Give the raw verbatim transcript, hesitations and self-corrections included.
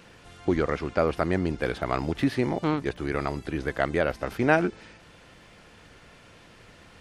cuyos resultados también me interesaban muchísimo, mm. y estuvieron a un tris de cambiar hasta el final.